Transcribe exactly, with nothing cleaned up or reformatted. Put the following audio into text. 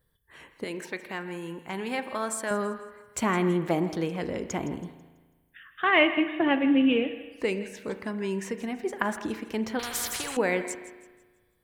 Thanks for coming. And we have also Tiny Bentley. Hello, Tiny. Hi, thanks for having me here. Thanks for coming. So can I please ask you if you can tell us a few words